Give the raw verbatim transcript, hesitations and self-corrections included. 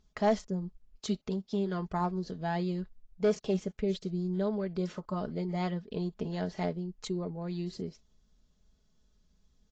accustomed to thinking on problems of value, this case appears to be no more difficult than that of anything else having two or more uses.